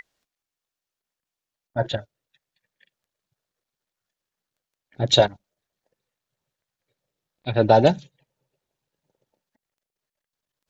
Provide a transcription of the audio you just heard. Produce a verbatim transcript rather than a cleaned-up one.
अच्छा। अच्छा। अच्छा दादा।